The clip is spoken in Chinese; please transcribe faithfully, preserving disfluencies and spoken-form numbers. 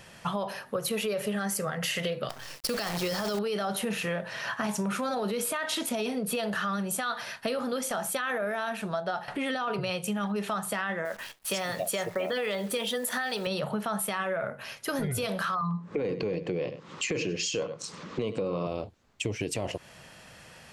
然后我确实也非常喜欢吃这个，就感觉它的味道确实，哎，怎么说呢？我觉得虾吃起来也很健康。你像还有很多小虾仁啊什么的，日料里面也经常会放虾仁，减减肥的人健身餐里面也会放虾仁，就很健康。嗯、对对对，确实是那个就是叫什么？